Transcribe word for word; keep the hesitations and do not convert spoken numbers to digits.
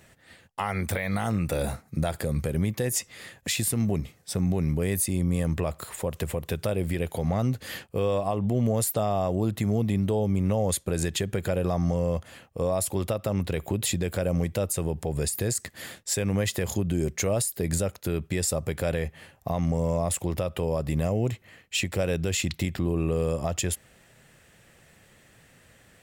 antrenantă, dacă îmi permiteți, și sunt buni. Sunt buni. Băieții mie îmi plac foarte, foarte tare, vi recomand. Albumul ăsta, ultimul, din două mii nouăsprezece, pe care l-am ascultat anul trecut și de care am uitat să vă povestesc, se numește Who Do You Trust, exact piesa pe care am ascultat-o adineauri și care dă și titlul acestui